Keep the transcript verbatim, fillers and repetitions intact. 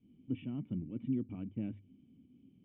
The shots on What's in Your Podcast